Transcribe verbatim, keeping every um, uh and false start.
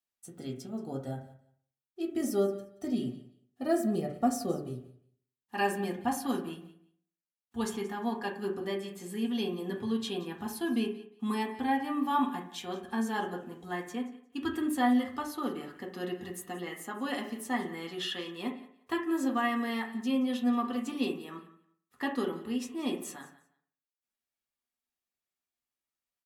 две тысячи третьего года. Эпизод три. Размер пособий. Размер пособий. После того, как вы подадите заявление на получение пособий, мы отправим вам отчет о заработной плате и потенциальных пособиях, которые представляют собой официальное решение, так называемое денежным определением, в котором поясняется: